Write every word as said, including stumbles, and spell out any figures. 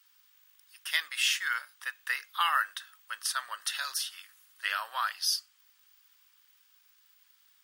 You can be sure that they aren't when someone tells you they are wise.